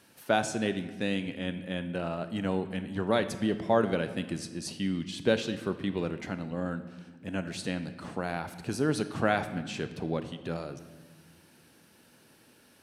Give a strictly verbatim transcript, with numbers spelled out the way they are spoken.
fascinating thing, and and uh, you know, and you're right. To be a part of it, I think, is is huge, especially for people that are trying to learn and understand the craft, because there is a craftsmanship to what he does.